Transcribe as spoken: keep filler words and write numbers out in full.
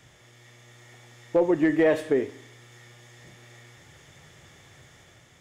What would your guess be?